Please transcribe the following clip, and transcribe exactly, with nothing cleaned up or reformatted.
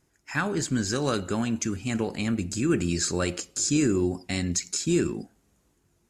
How is Mozilla going to handle ambiguities like Q and Q?